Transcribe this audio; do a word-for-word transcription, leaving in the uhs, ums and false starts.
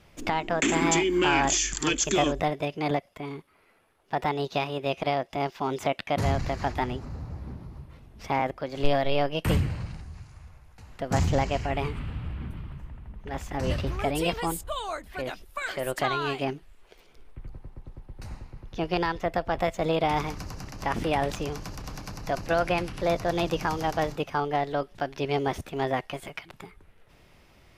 Start होता है और इधर उधर देखने लगते हैं, पता नहीं क्या ही देख रहे होते हैं, फ़ोन सेट कर रहे होते हैं, पता नहीं शायद खुजली हो रही होगी कहीं, तो बस लगे पड़े हैं। बस अभी ठीक करेंगे फ़ोन, फिर शुरू करेंगे गेम, क्योंकि नाम से तो पता चल ही रहा है काफ़ी आलसी हूँ। तो प्रो गेम प्ले तो नहीं दिखाऊंगा, बस दिखाऊंगा लोग पबजी में मस्ती मजाक कैसे करते हैं।